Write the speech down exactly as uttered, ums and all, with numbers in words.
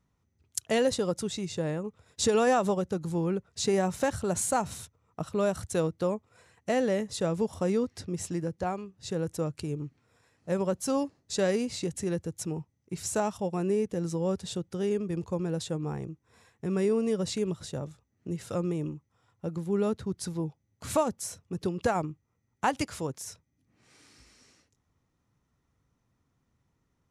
אלה שרצו שישאר, שלא יעבור את הגבול, שיהפך לסף, אך לא יחצה אותו, אלה שאהבו חיות מסלידתם של הצועקים. הם רצו שהאיש יציל את עצמו, יפסע אחורנית אל זרועות השוטרים במקום אל השמיים. הם היו נרשים עכשיו, נפעמים. הגבולות הוצבו. קפוץ, מטומטם. אל תקפוץ.